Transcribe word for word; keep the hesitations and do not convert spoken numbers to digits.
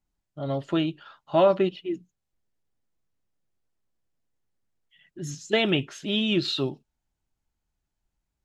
Não, não, foi Robert Zemeckis, isso.